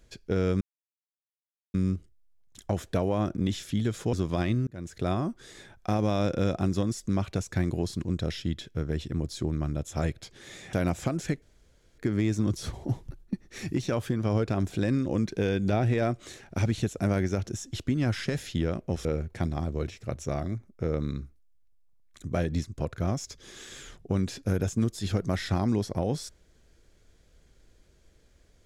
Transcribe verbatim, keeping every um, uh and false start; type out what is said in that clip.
ähm, auf Dauer nicht viele vor. Also Wein, ganz klar. Aber äh, ansonsten macht das keinen großen Unterschied, äh, welche Emotionen man da zeigt. Kleiner Funfact gewesen und so. Ich auf jeden Fall heute am Flennen und äh, daher habe ich jetzt einfach gesagt, es, ich bin ja Chef hier auf äh, Kanal, wollte ich gerade sagen, ähm, bei diesem Podcast. Und äh, das nutze ich heute mal schamlos aus.